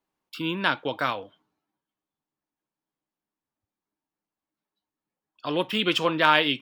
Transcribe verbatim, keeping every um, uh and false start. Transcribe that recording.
ทีนี้หนักกว่าเก่าเอารถพี่ไปชนยายอีก